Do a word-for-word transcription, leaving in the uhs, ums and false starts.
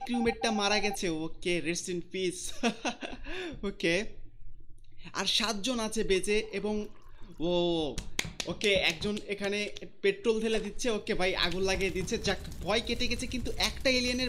ক্রিউমেটটা মারা গেছে। ওকে, rest in peace. ওকে, আর সাতজন আছে বেঁচে এবং ও ওকে একজন এখানে পেট্রোল ঢেলে দিচ্ছে। ওকে ভাই, আগুন লাগিয়ে দিচ্ছে। যাক, ভয় কেটে গেছে, কিন্তু একটা এলিয়েনের